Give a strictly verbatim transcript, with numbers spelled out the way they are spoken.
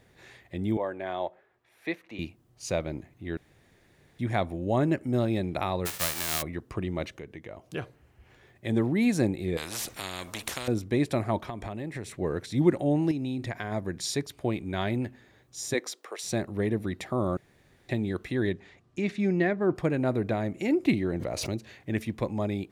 and you are now fifty-seven years old, you have one million dollars right now, you're pretty much good to go. Yeah. And the reason is uh, because based on how compound interest works, you would only need to average six point nine six percent rate of return ten-year period if you never put another dime into your investments, and if you put money